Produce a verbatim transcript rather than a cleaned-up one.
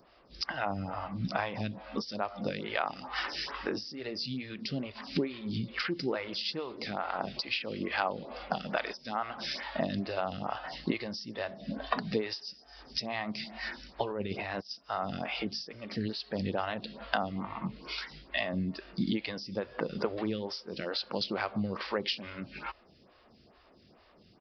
um, I had set up the uh, the Series U twenty-three triple A shortcut to show you how uh, that is done, and uh, you can see that this tank already has uh, heat signatures painted on it, um, and you can see that the, the wheels that are supposed to have more friction